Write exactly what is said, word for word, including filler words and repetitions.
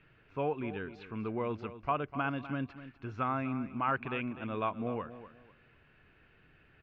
thought leaders from the worlds of product management, design, marketing, and a lot more.